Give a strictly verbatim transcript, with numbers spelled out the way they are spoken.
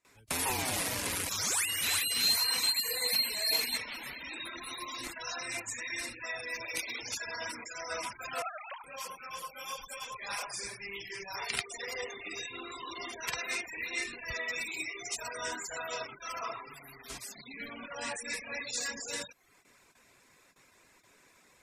United Nations.